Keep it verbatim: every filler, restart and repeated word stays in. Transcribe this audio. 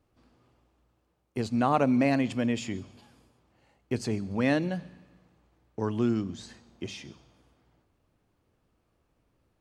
is not a management issue. It's a win or lose issue.